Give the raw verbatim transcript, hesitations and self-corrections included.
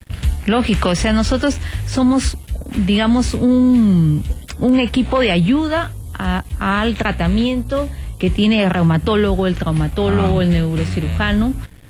Lógico, o sea, nosotros somos, digamos, un, un equipo de ayuda a, a, al tratamiento que tiene el reumatólogo, el traumatólogo, ah. el neurocirujano,